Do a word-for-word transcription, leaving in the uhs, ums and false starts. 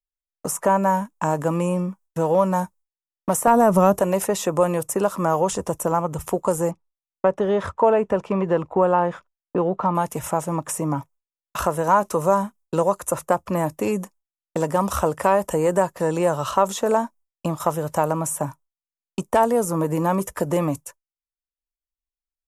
טוסקנה, האגמים, ורונה, מסע להעברת הנפש שבו אני אוציא לך מהראש את הצלם הדפוק הזה, ואת תראי איך כל האיטלקים ידלקו עלייך, ויראו כמה את יפה ומקסימה. החברה הטובה לא רק צפתה פני עתיד, אלא גם חלקה את הידע הכללי הרחב שלה עם חברתה למסע. איטליה זו מדינה מתקדמת.